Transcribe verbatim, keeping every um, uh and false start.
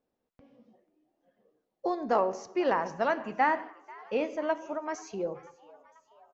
Un dels pilars de l'entitat és la formació.